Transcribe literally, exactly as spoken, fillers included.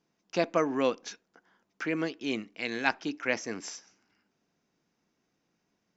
Keppel Road Premier Inn and Lucky Crescents